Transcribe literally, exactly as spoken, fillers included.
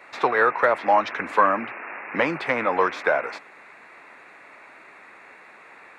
Hostile aircraft launch confirmed. Maintain alert status.